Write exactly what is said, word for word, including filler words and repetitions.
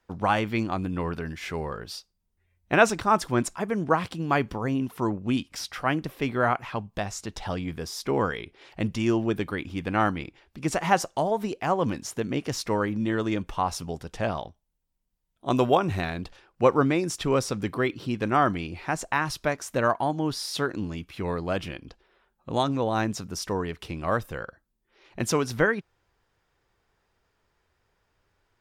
arriving on the northern shores. And as a consequence, I've been racking my brain for weeks trying to figure out how best to tell you this story and deal with the Great Heathen Army, because it has all the elements that make a story nearly impossible to tell. On the one hand, what remains to us of the Great Heathen Army has aspects that are almost certainly pure legend, along the lines of the story of King Arthur. And so it's very